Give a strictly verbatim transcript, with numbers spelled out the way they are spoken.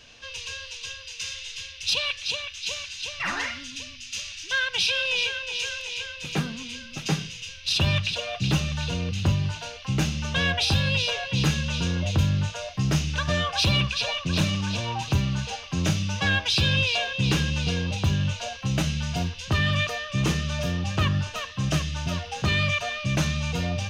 Check, check, check, check. My machine. Check, check, check, check. My machine. Come on, check, check, check, check. My machine.